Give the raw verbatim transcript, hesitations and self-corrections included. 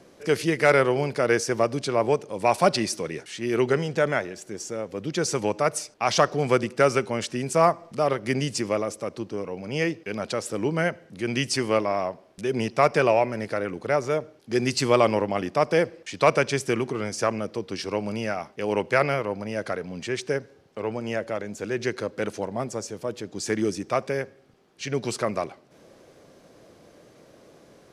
Că fiecare român care se va duce la vot va face istorie. Și rugămintea mea este să vă duceți să votați așa cum vă dictează conștiința, dar gândiți-vă la statutul României în această lume, gândiți-vă la demnitate, la oamenii care lucrează, gândiți-vă la normalitate și toate aceste lucruri înseamnă totuși România europeană, România care muncește, România care înțelege că performanța se face cu seriozitate și nu cu scandal.